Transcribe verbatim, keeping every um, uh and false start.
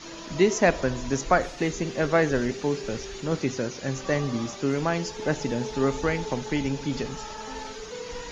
This happens despite placing advisory posters, notices and standees to remind residents to refrain from feeding pigeons.